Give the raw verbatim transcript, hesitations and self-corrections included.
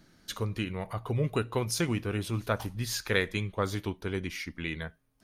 Discontinuo ha comunque conseguito risultati discreti in quasi tutte le discipline.